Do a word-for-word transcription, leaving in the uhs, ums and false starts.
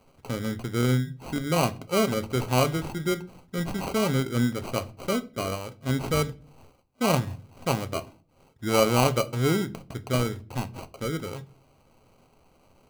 Coincidence did not almost as hard as she did when she saw it and the shop first got out and said, "Oh, Samantha, you're rather rude to tell us later."